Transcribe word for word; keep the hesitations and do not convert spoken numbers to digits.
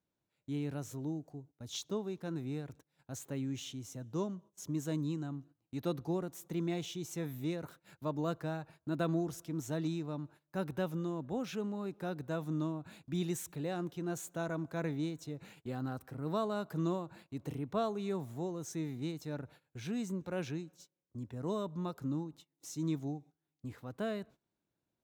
Ей разлуку, почтовый конверт, остающийся дом с мезонином и тот город, стремящийся вверх в облака над Амурским заливом. Как давно, Боже мой, как давно били склянки на старом корвете, и она открывала окно, и трепал ее в волосы ветер. Жизнь прожить, не перо обмакнуть в синеву, не хватает